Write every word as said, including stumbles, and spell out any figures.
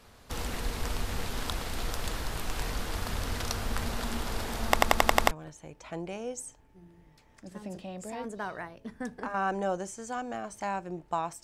I want to say ten days. Mm. Is this in Cambridge? Sounds about right. um, no, this is on Mass Ave in Boston.